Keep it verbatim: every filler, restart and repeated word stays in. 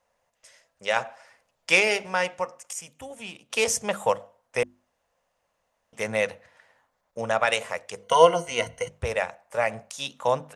¿Ya? ¿Qué más import- si tú vi- ¿qué es mejor? Te- Tener una pareja que todos los días te espera tranqui con,